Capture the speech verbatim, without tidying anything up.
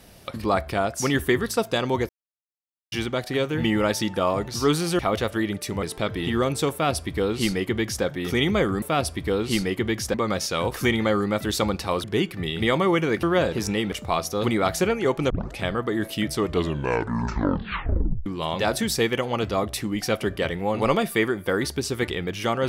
Black cats. When your favorite stuffed animal gets it back together. Me when I see dogs. Roses are couch after eating too much is Peppy. He runs so fast because he make a big steppy. Cleaning my room fast because he make a big step by myself. Cleaning my room after someone tells bake me. Me on my way to the red. His name is pasta. When you accidentally open the camera but you're cute so it doesn't matter too long. Dads who say they don't want a dog two weeks after getting one. One of my favorite very specific image genres